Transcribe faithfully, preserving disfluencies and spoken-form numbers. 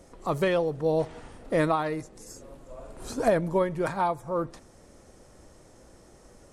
available, and I am going to have her